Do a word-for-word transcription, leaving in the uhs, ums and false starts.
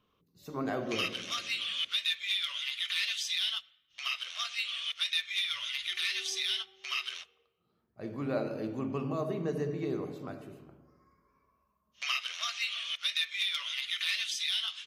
سمعوا نعاودوها. هذه بدا بيه يروح يحكي مع نفسي انا وما اعرف. هذه بدا بيه يروح يحكي مع نفسي انا وما اعرف. يقول يقول بالماضي ماذا بيا يروح. سمعت شو سمعت.